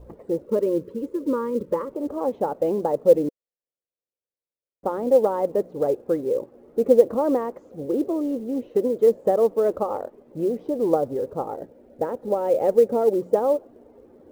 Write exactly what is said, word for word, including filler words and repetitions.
is putting peace of mind back in car shopping by putting find a ride that's right for you. Because at CarMax, we believe you shouldn't just settle for a car. You should love your car. That's why every car we sell